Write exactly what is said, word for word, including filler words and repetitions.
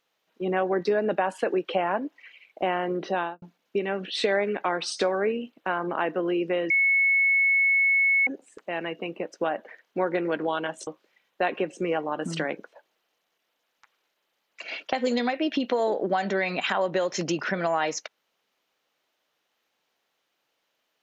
You know, we're doing the best that we can. And, uh, you know, sharing our story, um, I believe is, and I think it's what Morgan would want us to. That gives me a lot of strength. Kathleen, there might be people wondering how a bill to decriminalize